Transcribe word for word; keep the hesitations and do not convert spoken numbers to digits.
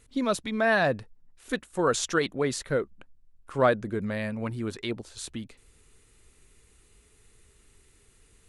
"He must be mad, fit for a strait waistcoat," cried the good man when he was able to speak.